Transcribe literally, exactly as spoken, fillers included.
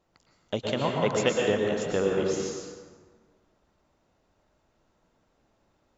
I cannot accept them as terrorists.